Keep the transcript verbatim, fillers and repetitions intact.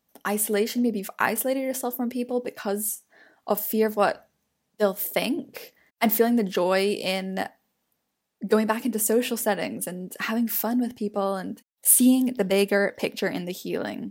isolation, maybe you've isolated yourself from people because of fear of what they'll think, and feeling the joy in going back into social settings and having fun with people and seeing the bigger picture in the healing.